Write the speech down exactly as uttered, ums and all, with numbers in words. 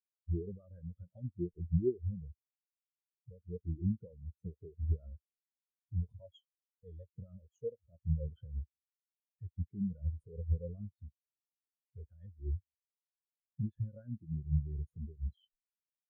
worden waar hij nog geen antwoord op wil hebben. Wat wordt uw inkomen voor volgend jaar? Hoeveel gas, elektra of zorg gaat u nodig hebben? Heeft u kinderen uit een vorige relatie? Weet hij veel? Er is geen ruimte meer in de wereld van Dennis.